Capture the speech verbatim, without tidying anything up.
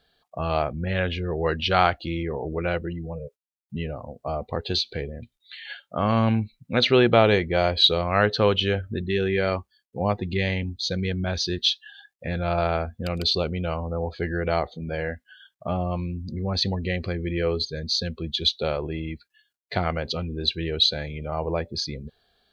uh, manager or a jockey or whatever you want to, you know, uh, participate in. Um, that's really about it, guys. So I already told you the dealio. If you want the game, send me a message, and uh, you know, just let me know, and then we'll figure it out from there. Um, if you want to see more gameplay videos, then simply just uh, leave comments under this video saying, you know, I would like to see them.